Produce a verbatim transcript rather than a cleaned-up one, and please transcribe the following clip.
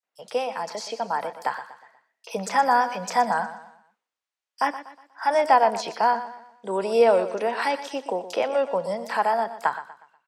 이게 아저씨가 말했다. 괜찮아, 괜찮아. 앗! 하늘다람쥐가 놀이의 얼굴을 핥히고 깨물고는 달아났다.